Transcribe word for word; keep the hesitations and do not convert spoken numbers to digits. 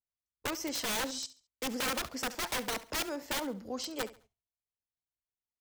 au séchage et vous allez voir que cette fois elle va pas me faire le brushing avec